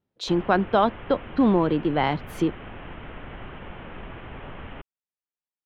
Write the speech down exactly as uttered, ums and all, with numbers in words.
cinquantotto tumori diversi.